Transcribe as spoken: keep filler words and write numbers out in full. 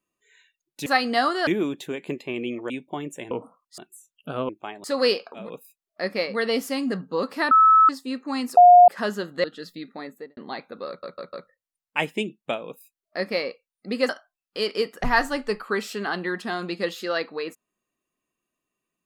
Because I know that due to it containing viewpoints and oh. oh. violence. So wait, both. Okay, were they saying the book had viewpoints, or because of the just viewpoints they didn't like the book? Book, book, book? I think both. Okay, because it it has like the Christian undertone because she like waits